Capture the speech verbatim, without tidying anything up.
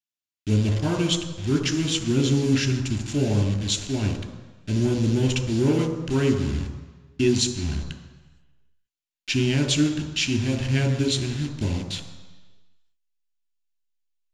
when the hardest virtuous resolution to form is flight, and when the most heroic bravery is flight. She answered she had had this in her thoughts,